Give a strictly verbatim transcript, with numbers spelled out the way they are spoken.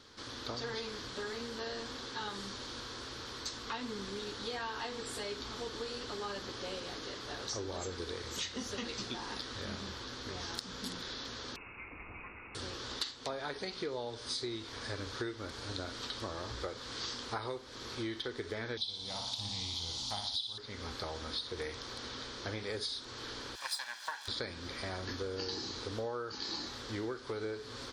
During during the, um, I'm re- yeah, I would say probably a lot of the day I did those. A lot of the day. Specific to that. Yeah. Yeah. Well, I think you'll all see an improvement in that tomorrow, but I hope you took advantage of the opportunity to practice working with dullness today. I mean, it's, it's an important thing, and the, the more you work with it,